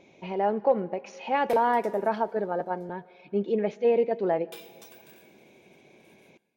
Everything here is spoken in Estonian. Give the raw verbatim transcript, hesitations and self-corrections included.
Lehele on kombeks headel aegadel raha kõrvale panna ning investeerida tulevik.